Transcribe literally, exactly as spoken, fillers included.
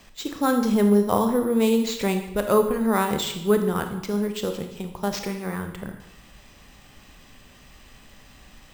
She clung to him with all her remaining strength, but open her eyes she would not until her children came clustering around her.